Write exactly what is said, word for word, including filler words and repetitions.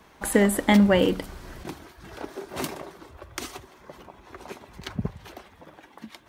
boxes and weighed.